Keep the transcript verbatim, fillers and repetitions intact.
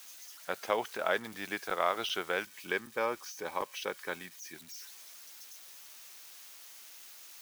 Er tauchte ein in die literarische Welt Lembergs, der Hauptstadt Galiciens.